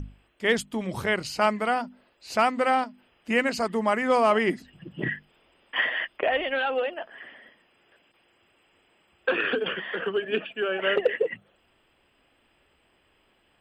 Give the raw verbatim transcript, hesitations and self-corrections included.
que es tu mujer Sandra. Sandra, tienes a tu marido David. Cari, enhorabuena. Buenísima, gracias.